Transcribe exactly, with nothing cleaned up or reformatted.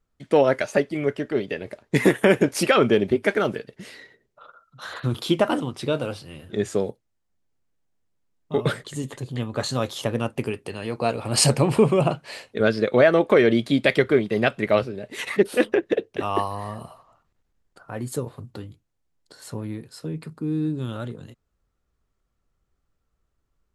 と、なんか最近の曲みたいな、なんか違うんだよね。別格なんだよね。聞いた数も違うだろうしね。え、そう。おまあ、気づいた時には昔のが聞きたくなってくるっていうのはよくある話だと思うわ。えマジで、親の声より聞いた曲みたいになってるかもしれない。ああ、ありそう、本当に。そういう、そういう曲群あるよね。